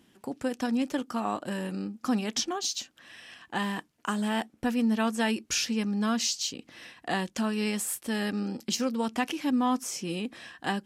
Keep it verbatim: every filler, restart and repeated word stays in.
Zakupy to nie tylko um, konieczność, e, ale pewien rodzaj przyjemności. To jest źródło takich emocji,